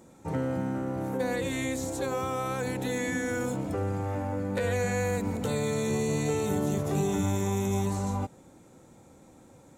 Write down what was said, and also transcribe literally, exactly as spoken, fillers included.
FaceTime you and give you peace.